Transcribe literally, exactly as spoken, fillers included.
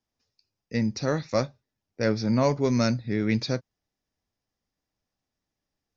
In Tarifa there was an old woman who interpreted